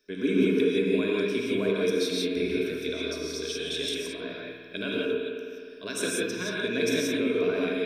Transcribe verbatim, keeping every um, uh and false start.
Believe that they wanted to keep the white guys that she should pay her fifty dollars for position. She has to fly. Another. Well, I said, the time, the next time you go to buy